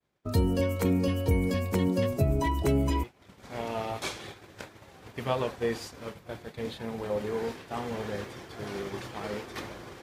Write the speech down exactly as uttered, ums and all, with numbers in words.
Uh, develop this application, will you download it to try it?